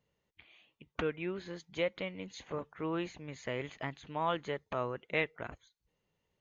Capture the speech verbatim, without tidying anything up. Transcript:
It produces jet engines for cruise missiles and small jet-powered aircraft.